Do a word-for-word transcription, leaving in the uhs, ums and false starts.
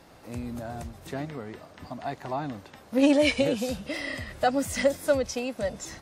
in um, January on Achill Island. Really? Yes. That must have been some achievement.